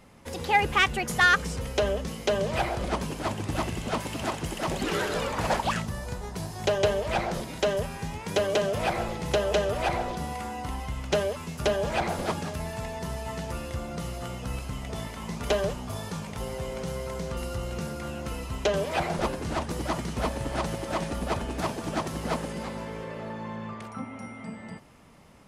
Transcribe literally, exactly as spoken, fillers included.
To carry Patrick's socks.